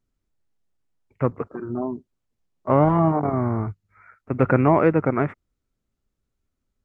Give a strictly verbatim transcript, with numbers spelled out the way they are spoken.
طب ده كان نوع اه طب ده كان نوع ايه؟ ده كان ايفون